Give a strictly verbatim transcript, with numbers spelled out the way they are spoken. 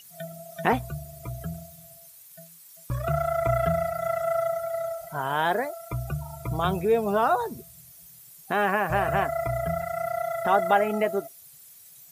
Eh? අර මං කිව්වේ මොනවද? හා හා හා හා. තවත් බලෙන් ඉන්නතුත්